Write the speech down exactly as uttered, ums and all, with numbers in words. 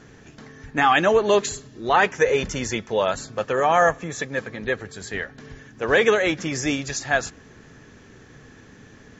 Now, I know it looks like the A T Z Plus, but there are a few significant differences here. The regular A T Z just has